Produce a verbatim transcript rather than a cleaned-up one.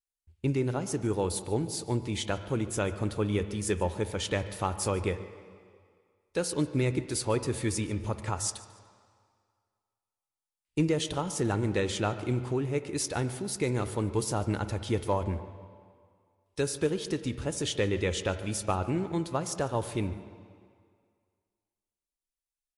In den Reisebüros Bruns und die Stadtpolizei kontrolliert diese Woche verstärkt Fahrzeuge. Das und mehr gibt es heute für Sie im Podcast. In der Straße Langendelschlag im Kohlheck ist ein Fußgänger von Bussarden attackiert worden. Das berichtet die Pressestelle der Stadt Wiesbaden und weist darauf hin,